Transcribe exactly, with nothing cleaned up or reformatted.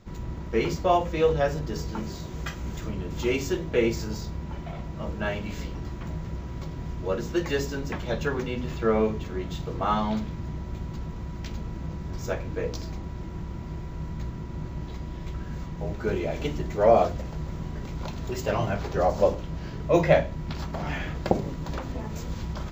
Baseball field has a distance between adjacent bases of ninety feet. What is the distance a catcher would need to throw to reach the mound and second base? Oh goody, I get to draw. At least I don't have to draw both. Okay.